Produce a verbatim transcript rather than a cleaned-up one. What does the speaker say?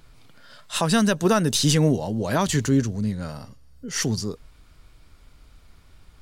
好像在不断的提醒我，我要去追逐那个数字。